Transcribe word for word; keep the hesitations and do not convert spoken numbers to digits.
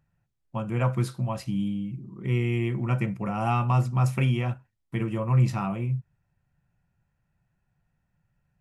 cuando era pues como así eh, una temporada más, más fría, pero ya uno ni sabe.